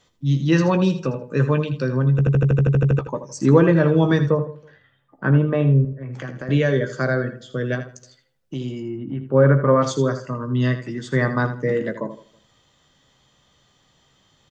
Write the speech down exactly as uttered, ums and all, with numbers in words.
Y, y es bonito, es bonito, es bonito estas cosas. Igual en algún momento a mí me en- encantaría viajar a Venezuela y, y poder probar su gastronomía, que yo soy amante de la comida.